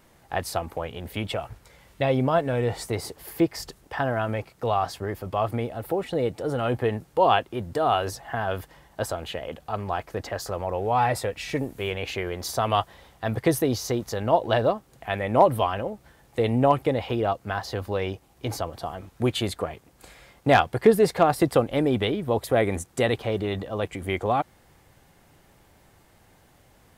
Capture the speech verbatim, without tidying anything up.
at some point in future. Now you might notice this fixed panoramic glass roof above me. Unfortunately it doesn't open, but it does have a sunshade, unlike the Tesla Model Y, so it shouldn't be an issue in summer. And because these seats are not leather and they're not vinyl, they're not going to heat up massively in summertime, which is great. Now, because this car sits on M E B, Volkswagen's dedicated electric vehicle arc,